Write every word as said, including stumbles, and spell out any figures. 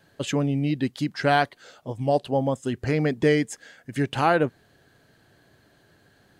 when you need to keep track of multiple monthly payment dates. If you're tired of